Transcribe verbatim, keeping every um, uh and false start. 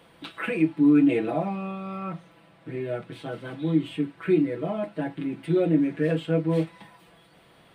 khi bùi này lo bây giờ bây giờ bùi sự khi này lo đặc biệt thưa này mình phải sơ bùi